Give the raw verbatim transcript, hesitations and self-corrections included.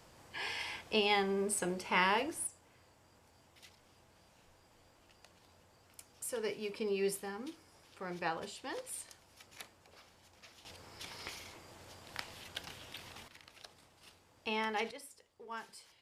and some tags so that you can use them for embellishments. And I just want